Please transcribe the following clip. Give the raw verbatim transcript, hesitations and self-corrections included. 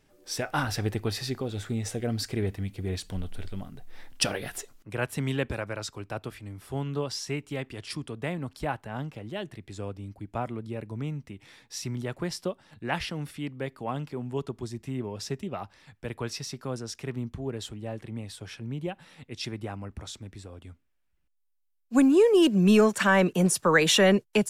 Se, ah, se avete qualsiasi cosa su Instagram scrivetemi che vi rispondo a tutte le domande. Ciao ragazzi. Grazie mille per aver ascoltato fino in fondo. Se ti è piaciuto, dai un'occhiata anche agli altri episodi in cui parlo di argomenti simili a questo, lascia un feedback o anche un voto positivo se ti va. Per qualsiasi cosa scrivi pure sugli altri miei social media e ci vediamo al prossimo episodio. When you need mealtime inspiration, it's